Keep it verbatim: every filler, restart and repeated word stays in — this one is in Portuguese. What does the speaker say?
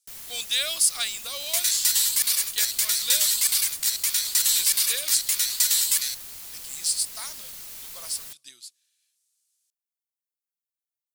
com Deus ainda hoje. O que é que nós lemos nesse texto? É que isso está no, no coração de Deus.